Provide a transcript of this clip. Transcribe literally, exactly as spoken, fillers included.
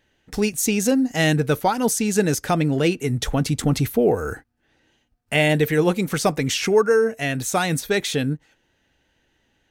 complete season, and the final season is coming late in twenty twenty-four. And if you're looking for something shorter and science fiction,